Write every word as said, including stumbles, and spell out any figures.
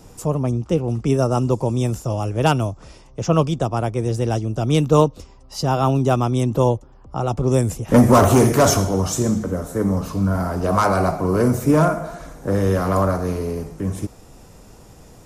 forma interrumpida dando comienzo al verano. Eso no quita para que desde el Ayuntamiento se haga un llamamiento a la prudencia. En cualquier caso, como siempre, hacemos una llamada a la prudencia eh, a la hora de principio.